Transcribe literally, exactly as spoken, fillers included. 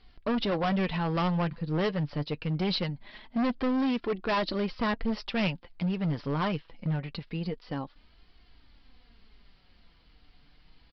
Ojo wondered how long one could live in such a condition, and if the leaf would gradually sap his strength and even his life in order to feed itself.